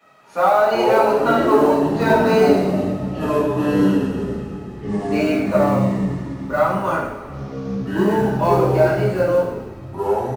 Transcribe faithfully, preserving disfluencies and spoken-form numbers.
शरीरं ततो उच्यते देवता ब्राह्मण गुरु और ज्ञानी जनों